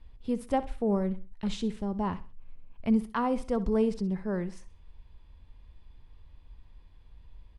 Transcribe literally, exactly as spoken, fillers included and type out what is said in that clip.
He had stepped forward as she fell back, and his eyes still blazed into hers.